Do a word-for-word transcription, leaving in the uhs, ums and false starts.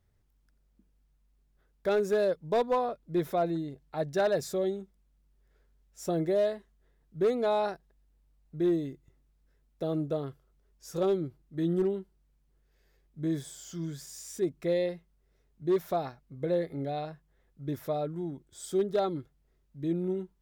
Kanzɛ bɔbɔ befali ajálɛ sɔ́ny saŋgɛ́ béŋa betandam sram benyáŋ besusekɛ́ befa brɛk ŋgá befalu sonjam benú.